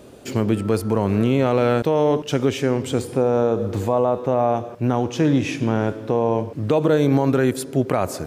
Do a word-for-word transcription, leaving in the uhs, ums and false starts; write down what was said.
Musimy być bezbronni, ale to, czego się przez te dwa lata nauczyliśmy, to dobrej i mądrej współpracy.